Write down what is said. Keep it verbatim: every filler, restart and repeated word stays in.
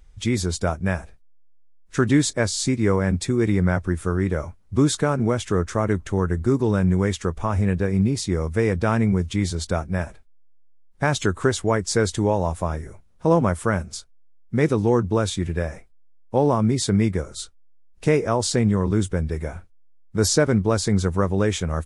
Jesus dot net. Traduce este sitio en tu idioma preferido. Busca nuestro traductor de Google en nuestra página de inicio via dining with Jesus dot net. Pastor Chris White says to all of you, hello my friends. May the Lord bless you today. Hola mis amigos. Que el Señor los bendiga. The seven blessings of Revelation are,